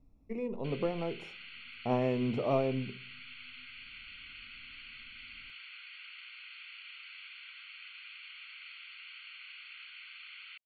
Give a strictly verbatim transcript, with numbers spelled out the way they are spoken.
Julian on the brown notes, and I'm